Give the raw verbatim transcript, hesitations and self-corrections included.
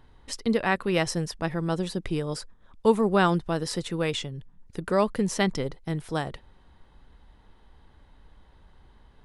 Forced into acquiescence by her mother's appeals, overwhelmed by the situation, the girl consented and fled.